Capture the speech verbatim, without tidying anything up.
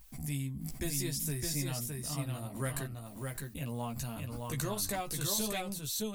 The busiest they've seen on, on, on, uh, record, on uh, record in a long time. In a long the Girl Scouts, the Girl Scouts are suing.